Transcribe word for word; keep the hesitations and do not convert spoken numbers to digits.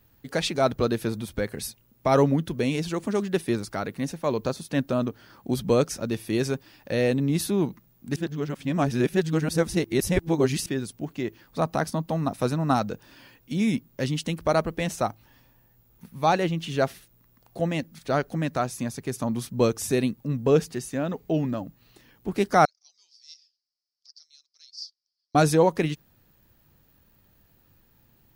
e castigado pela defesa dos Packers. Parou muito bem. Esse jogo foi um jogo de defesas, cara. Que nem você falou, tá sustentando os Bucks, a defesa. É, no início, defesa de Gojo é mas a defesa de Gojo deve ser esse revogou de defesas, porque os ataques não estão na- fazendo nada. E a gente tem que parar para pensar. Vale a gente já, coment- já comentar assim, essa questão dos Bucks serem um bust esse ano ou não? Porque, cara, mas eu acredito